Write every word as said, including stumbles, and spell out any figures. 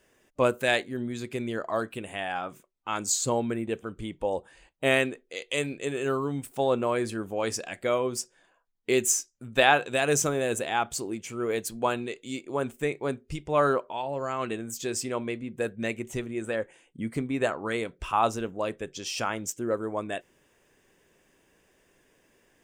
but that your music and your art can have on so many different people. And in, in, in a room full of noise, your voice echoes. It's that that is something that is absolutely true. It's when when th- when people are all around and it's just, you know, maybe that negativity is there. You can be that ray of positive light that just shines through everyone. That